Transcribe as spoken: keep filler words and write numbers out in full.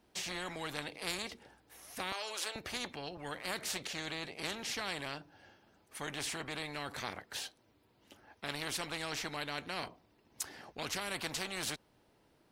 This year, more than eight thousand people were executed in China for distributing narcotics. And here's something else you might not know. While China continues